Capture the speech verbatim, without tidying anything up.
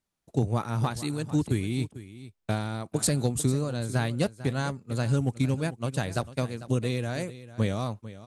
của họa họa sĩ Nguyễn Thu Thủy. À, bức tranh gốm sứ gọi là dài nhất Việt Nam, nó dài hơn một ki lô mét, nó trải dọc theo cái bờ đê đấy, mày hiểu không?